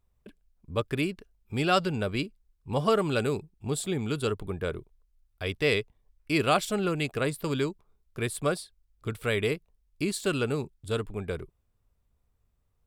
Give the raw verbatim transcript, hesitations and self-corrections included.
బక్రీద్, మిలాదున్ నబీ, మొహర్రంలను ముస్లింలు జరుపుకుంటారు, అయితే ఈ రాష్ట్రంలోని క్రైస్తవులు క్రిస్మస్, గుడ్ ఫ్రైడే, ఈస్టర్లను జరుపుకుంటారు.